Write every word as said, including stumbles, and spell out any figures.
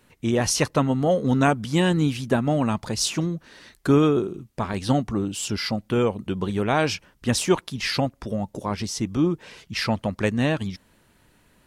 Et à certains moments, on a bien évidemment l'impression que, par exemple, ce chanteur de briolage, bien sûr qu'il chante pour encourager ses bœufs, il chante en plein air, il...